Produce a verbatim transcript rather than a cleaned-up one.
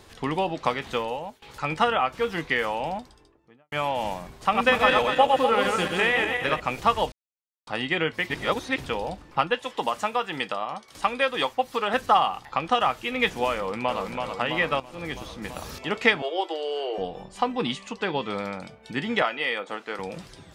돌거북 가겠죠. 강타를 아껴줄게요. 왜냐면 상대가 역버프를 했을 때 내가 강타가 없 가이게를 뺏기게 하고 수 있죠. 반대쪽도 마찬가지입니다. 상대도 역버프를 했다. 강타를 아끼는 게 좋아요. 웬만하 웬만하 가이게에다 쓰는 게 좋습니다. 이렇게 먹어도 삼 분 이십 초 대거든. 느린 게 아니에요 절대로.